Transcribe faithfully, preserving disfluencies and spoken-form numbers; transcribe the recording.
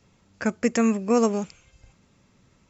копытом в голову